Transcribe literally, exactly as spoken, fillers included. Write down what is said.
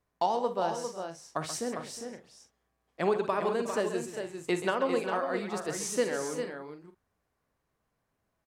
all of us, all of us are, sinners. are sinners. And what the Bible, and what the Bible then says, then says is, is, is not only are, are you just a sinner, sinner